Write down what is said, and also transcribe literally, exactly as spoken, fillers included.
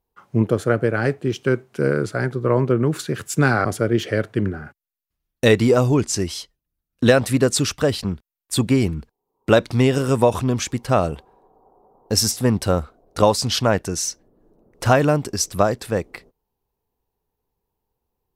Und dass er auch bereit ist, dort äh, das ein oder andere auf sich zu nehmen. Also er ist hart im Nehmen. Eddie erholt sich, lernt wieder zu sprechen, zu gehen, bleibt mehrere Wochen im Spital. Es ist Winter, draußen schneit es. Thailand ist weit weg.